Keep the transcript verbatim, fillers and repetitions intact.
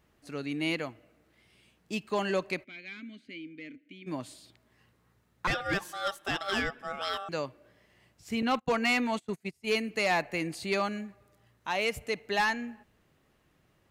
nuestro dinero y con lo que pagamos e invertimos, si no ponemos suficiente atención a este plan,